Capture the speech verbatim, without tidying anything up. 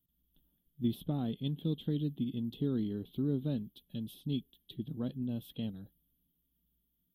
The spy infiltrated the interior through a vent and sneaked to the retina scanner.